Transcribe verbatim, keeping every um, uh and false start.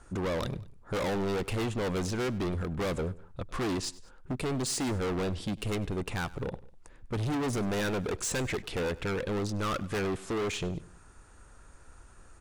dwelling, her only occasional visitor being her brother, a priest, who came to see her when he came to the capital. But he was a man of eccentric character and was not very flourishing